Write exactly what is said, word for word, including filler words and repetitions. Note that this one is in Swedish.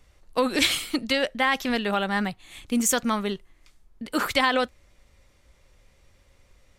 Och du, det här kan väl du hålla med mig. Det är inte så att man vill... Usch, det här låter...